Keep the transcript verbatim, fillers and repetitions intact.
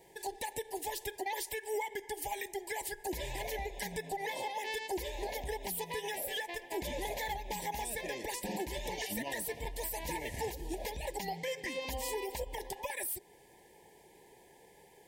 Com tático, vástico, mástico, hábito válido, gráfico. Animo cático, não é romântico. No meu grupo só tem asiático. Mandaram barra, mas é de plástico. Então dizem que é sempre eu tô satânico. Então largo meu baby, juro, vou perturbar esse